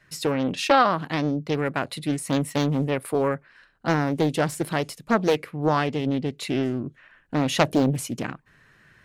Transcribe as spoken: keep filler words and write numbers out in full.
Restoring the Shah, and they were about to do the same thing, and therefore uh, they justified to the public why they needed to uh, shut the embassy down.